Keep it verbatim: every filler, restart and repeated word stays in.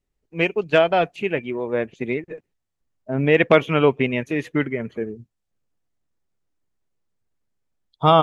मेरे को ज्यादा अच्छी लगी वो वेब सीरीज, मेरे पर्सनल ओपिनियन से, स्क्विड गेम से भी। हाँ